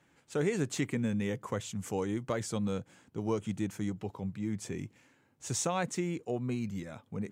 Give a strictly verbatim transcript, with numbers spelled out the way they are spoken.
So here's a chicken and egg question for you, based on the, the work you did for your book on beauty. Society or media when it